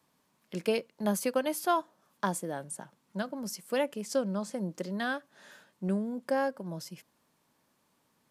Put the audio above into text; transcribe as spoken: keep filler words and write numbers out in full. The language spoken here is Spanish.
El que nació con eso hace danza, ¿no? Como si fuera que eso no se entrena nunca, como si